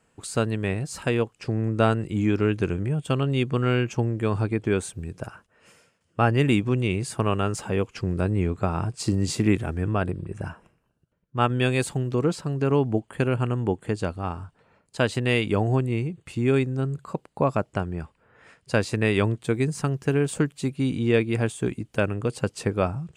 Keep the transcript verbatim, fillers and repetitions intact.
목사님의 사역 중단 이유를 들으며 저는 이분을 존경하게 되었습니다. 만일 이분이 선언한 사역 중단 이유가 진실이라면 말입니다. 만 명의 성도를 상대로 목회를 하는 목회자가 자신의 영혼이 비어있는 컵과 같다며 자신의 영적인 상태를 솔직히 이야기할 수 있다는 것 자체가